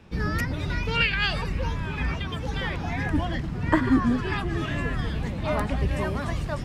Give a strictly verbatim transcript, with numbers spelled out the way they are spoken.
Pull it out!